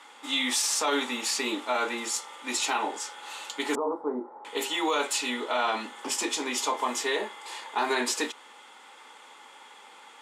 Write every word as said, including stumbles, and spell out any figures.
you sow these seam, uh, these these channels, because obviously if you were to um, stitch in these top ones here and then stitch